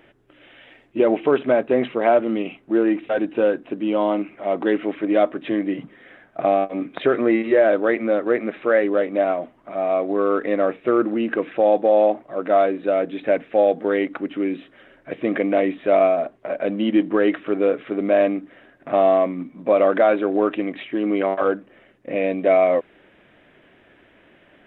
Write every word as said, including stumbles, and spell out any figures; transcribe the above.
Yeah, well, first, Matt, thanks for having me. Really excited to to be on. Uh, grateful for the opportunity. Um, certainly, yeah, right in the right in the fray right now. Uh, we're in our third week of fall ball. Our guys uh, just had fall break, which was, I think, a nice, uh, a needed break for the for the men. Um, but our guys are working extremely hard, and uh,